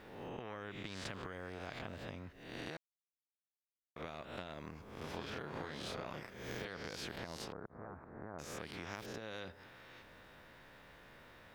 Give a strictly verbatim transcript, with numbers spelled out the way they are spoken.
or being temporary, that kind of thing. About um, closer recordings about like therapist or counselor. It's like you have to